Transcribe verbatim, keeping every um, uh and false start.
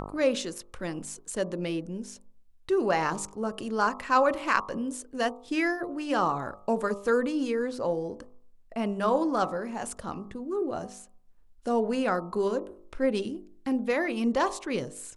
"Gracious Prince," said the maidens, "do ask Lucky Luck how it happens that here we are, over thirty years old, and no lover has come to woo us, though we are good, pretty, and very industrious."